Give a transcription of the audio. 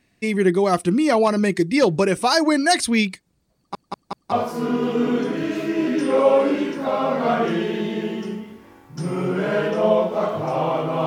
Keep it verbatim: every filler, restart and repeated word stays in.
behavior to go after me. I want to make a deal. But if I win next week,